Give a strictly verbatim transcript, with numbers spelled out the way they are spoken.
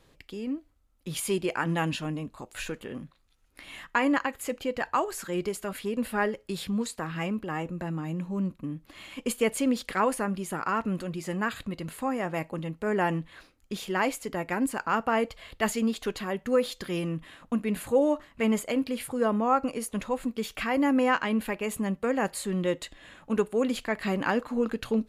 gehen? Ich sehe die anderen schon den Kopf schütteln. Eine akzeptierte Ausrede ist auf jeden Fall, ich muss daheim bleiben bei meinen Hunden. Ist ja ziemlich grausam dieser Abend und diese Nacht mit dem Feuerwerk und den Böllern. Ich leiste da ganze Arbeit, dass sie nicht total durchdrehen und bin froh, wenn es endlich früher Morgen ist und hoffentlich keiner mehr einen vergessenen Böller zündet. Und obwohl ich gar keinen Alkohol getrunken